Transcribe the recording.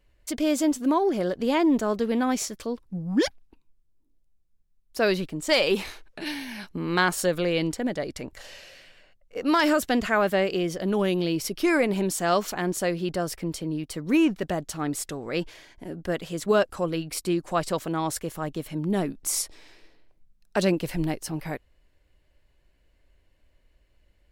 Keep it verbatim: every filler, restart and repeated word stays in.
appears into the molehill at the end, I'll do a nice little whoop. So as you can see, massively intimidating. My husband, however, is annoyingly secure in himself, and so he does continue to read the bedtime story, but his work colleagues do quite often ask if I give him notes. I don't give him notes on character.